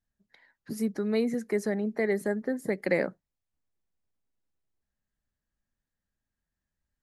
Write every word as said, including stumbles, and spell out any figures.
Pues si tú me dices que son interesantes, te creo.